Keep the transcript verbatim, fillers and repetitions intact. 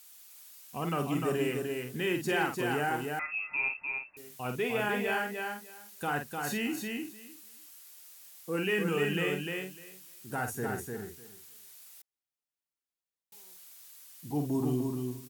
ọ nọgidere na-eche akụ ya. Ọ dịghị anya ka chi ole na ole gasịrị gụgburu